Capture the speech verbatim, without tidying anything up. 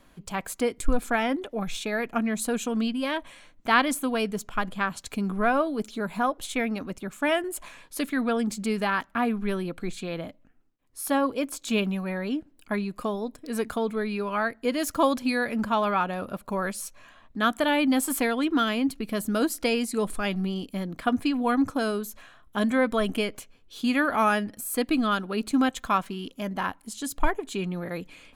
Text it to a friend or share it on your social media. That is the way this podcast can grow, with your help sharing it with your friends. So if you're willing to do that, I really appreciate it. So it's January. Are you cold? Is it cold where you are? It is cold here in Colorado, of course. Not that I necessarily mind, because most days you'll find me in comfy warm clothes, under a blanket, heater on, sipping on way too much coffee, and that is just part of January.